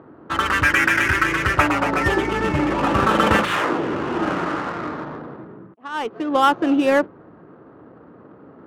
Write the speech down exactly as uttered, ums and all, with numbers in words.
Hi, Sue Lawson here.